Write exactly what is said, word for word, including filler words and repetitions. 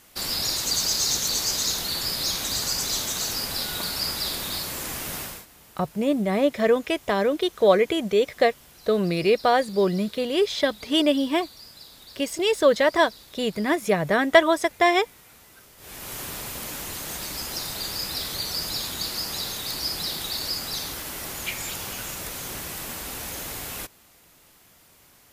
अपने नए घरों के तारों की क्वॉलिटी देखकर तो मेरे पास बोलने के लिए शब्द ही नहीं हैं। किसने सोचा था कि इतना ज्यादा अंतर हो सकता है?